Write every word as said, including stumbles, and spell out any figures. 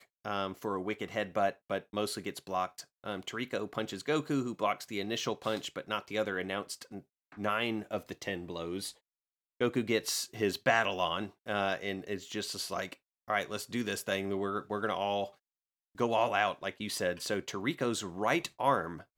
um, for a wicked headbutt, but mostly gets blocked. Um, Toriko punches Goku, who blocks the initial punch, but not the other announced nine of the ten blows. Goku gets his battle on, uh, and it's just, just like, all right, let's do this thing. We're we're gonna all go all out, like you said. So Toriko's right arm